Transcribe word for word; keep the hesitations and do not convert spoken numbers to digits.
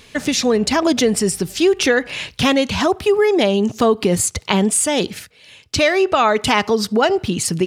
Artificial intelligence is the future. Can it help you remain focused and safe? Terry Barr tackles one piece of the